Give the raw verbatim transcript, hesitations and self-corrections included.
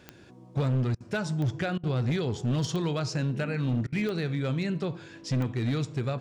Cuando estás buscando a Dios, no solo vas a entrar en un río de avivamiento, sino que Dios te va a